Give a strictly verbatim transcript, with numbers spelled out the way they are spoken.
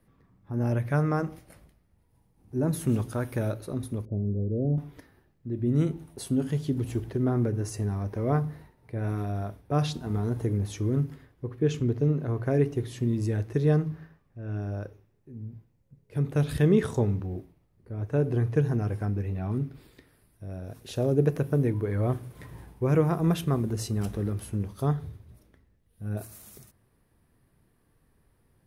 هەنارەکانمان لەم سنوقە کە ئەم سنوقەیان گەورەیە دەبینی سنوقێکی بچووکترمان بەدەستهێناوەتەوە کە باشن ئەمانە تێک نەچوون وەک پێشم بتن هۆکاری تێکچوونی زیاتریان کەم تەرخەمی خۆم بوو کەواتە درەنگتر هەنارەکان دەرهێناون ئینشاڵڵا دەبێتە پندێک بۆ ئێوە و هەروەها ئەمەشمان بەدەستهێناوەتەوە لەم سنوقە